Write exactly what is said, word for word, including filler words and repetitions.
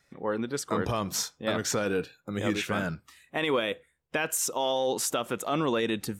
or in the Discord. I'm pumped. Yeah. I'm excited. I'm a That'll huge fan. Anyway, that's all stuff that's unrelated to